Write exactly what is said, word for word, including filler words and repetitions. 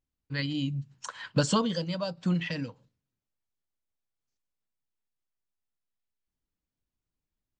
بعيد. بس هو بيغنيها بقى بتون حلو.